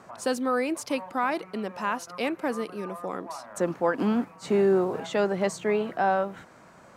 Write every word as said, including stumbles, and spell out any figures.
says Marines take pride in the past and present uniforms. It's important to show the history of